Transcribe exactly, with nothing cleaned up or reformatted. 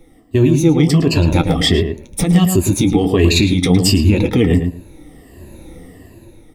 有一些维州的厂家表示，参加此次进博会是一种企业的个人